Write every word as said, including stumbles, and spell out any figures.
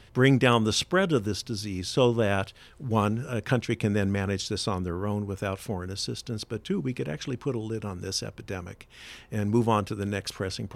bring down the spread of this disease so that, one, a country can then manage this on their own without foreign assistance, but two, we could actually put a lid on this epidemic and move on to the next pressing problem.